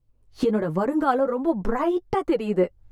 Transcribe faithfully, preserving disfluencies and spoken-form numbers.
என்னோட வருங்காலம் ரொம்ப பிரைட்டா தெரியுது.